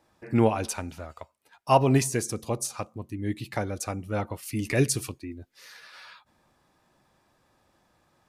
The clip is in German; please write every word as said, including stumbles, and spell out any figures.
nur als Handwerker. Aber nichtsdestotrotz hat man die Möglichkeit, als Handwerker viel Geld zu verdienen.